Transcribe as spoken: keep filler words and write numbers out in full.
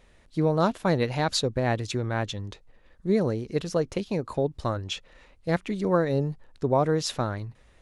You will not find it half so bad as you imagined. Really, it is like taking a cold plunge. After you are in, the water is fine.